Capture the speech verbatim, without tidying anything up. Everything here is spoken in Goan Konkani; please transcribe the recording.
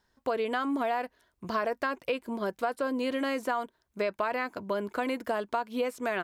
परिणाम म्हळ्यार भारतांत एक म्हत्वाचो निर्णय जावन वेपाऱ्यांक बंदखणींत घालपाक येस मेळ्ळां.